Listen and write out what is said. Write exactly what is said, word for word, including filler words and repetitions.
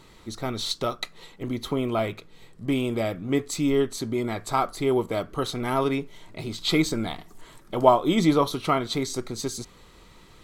He's kind of stuck in between, like, being that mid-tier to being that top tier with that personality, and he's chasing that. And while Easy is also trying to chase the consistency,